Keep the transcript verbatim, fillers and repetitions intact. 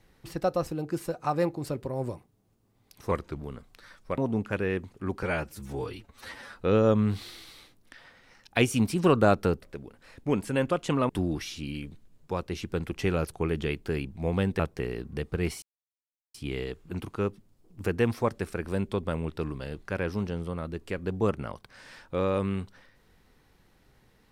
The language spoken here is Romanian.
setat astfel încât să avem cum să-l promovăm. Foarte bună. Foarte modul în care lucrați voi. Um, ai simțit vreodată... Bun. Bun, să ne întoarcem la tu și poate și pentru ceilalți colegi ai tăi, momente de depresie, pentru că vedem foarte frecvent tot mai multă lume care ajunge în zona de chiar de burnout. Um,